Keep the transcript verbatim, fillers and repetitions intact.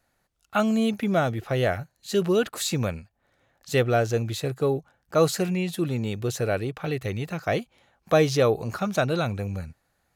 आंनि बिमा-बिफाया जोबोद खुसिमोन जेब्ला जों बिसोरखौ गावसोरनि जुलिनि बोसोरारि फालिथायनि थाखाय बायजोआव ओंखाम जानो लांदोंमोन।